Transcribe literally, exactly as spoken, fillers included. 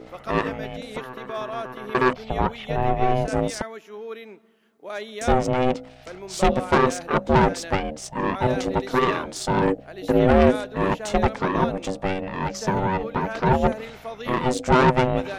فقبل مجيء اختباراتهم الدنيوية بأسابيع وشهور وأيام فالمنبغى على أهل الديانة وعلى أهل الإسلام الاستعداد لشهر رمضان والتهيؤ لهذا الشهر الفضيل